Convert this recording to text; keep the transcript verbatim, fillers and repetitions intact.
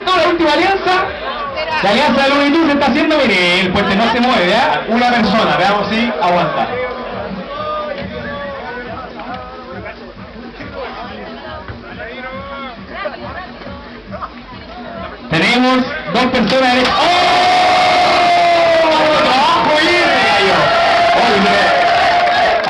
La última alianza. La alianza de Looney Tunes se está haciendo, mire, el puente no se mueve, ¿eh? Una persona, veamos si aguanta. Tenemos dos personas de... ¡Oh! ¡Trabajo libre! ¡Oye!